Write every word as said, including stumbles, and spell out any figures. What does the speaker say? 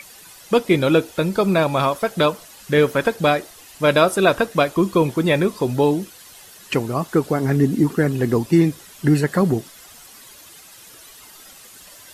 Bất kỳ nỗ lực tấn công nào mà họ phát động đều phải thất bại, và đó sẽ là thất bại cuối cùng của nhà nước khủng bố. Trong đó, cơ quan an ninh Ukraine lần đầu tiên đưa ra cáo buộc